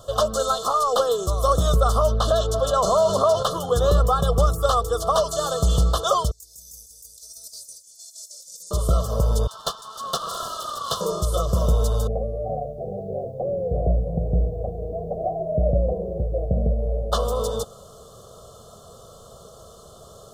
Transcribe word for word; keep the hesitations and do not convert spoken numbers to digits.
Open like hallways. So here's a whole cake for your whole, whole crew. And everybody wants some, cause hoes gotta eat too. Who's a hoe? Who's a hoe?